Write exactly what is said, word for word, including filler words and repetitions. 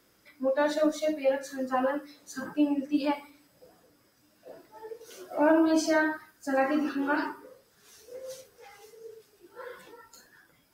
Motor से उसे प्रेरक संचालन शक्ति मिलती है। और मैं इसे चला के दिखाऊंगा।